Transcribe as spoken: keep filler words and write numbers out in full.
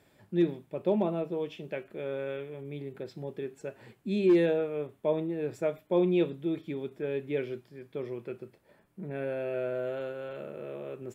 Ну и потом она очень так э, миленько смотрится. И э, вполне, вполне в духе вот держит тоже вот этот э,